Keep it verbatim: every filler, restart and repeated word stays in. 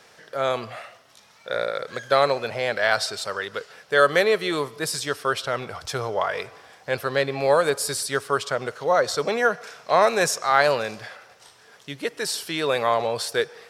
Um, uh, McDonald and Hand asked this already, but there are many of you, this is your first time to Hawaii, and for many more, that's this is your first time to Kauai. So when you're on this island, you get this feeling almost that